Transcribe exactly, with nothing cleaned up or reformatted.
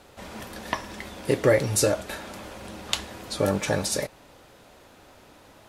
it brightens up. That's what I'm trying to say.